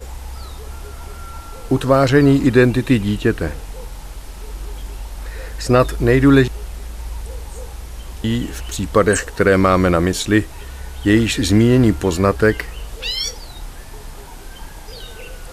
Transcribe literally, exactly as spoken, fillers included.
Utváření identity dítěte. Snad nejdůležitější v případech, které máme na mysli, je již zmíněný poznatek,